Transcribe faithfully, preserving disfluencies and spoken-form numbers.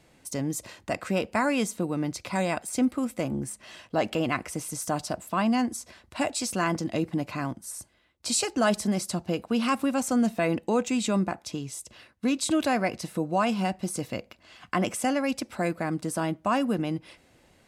systems that create barriers for women to carry out simple things like gain access to start-up finance, purchase land and open accounts. To shed light on this topic, we have with us on the phone Audrey Jean-Baptiste, Regional Director for Y Her Pacific, an accelerator programme designed by women